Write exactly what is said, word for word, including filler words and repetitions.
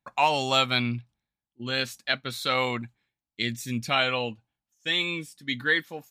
all eleven list episode. It's entitled Things to Be Grateful